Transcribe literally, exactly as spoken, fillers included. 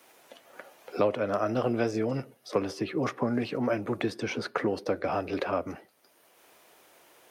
Laut einer anderen Version soll es sich ursprünglich um ein buddhistisches Kloster gehandelt haben.